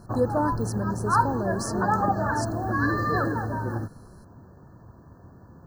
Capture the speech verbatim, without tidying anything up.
The advertisement is as follows.